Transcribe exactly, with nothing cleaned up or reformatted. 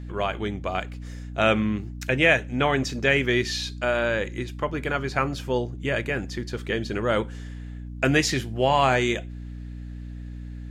right wing back. Um, and yeah, Norrington Davies uh, is probably going to have his hands full yet again. Two tough games in a row. And this is why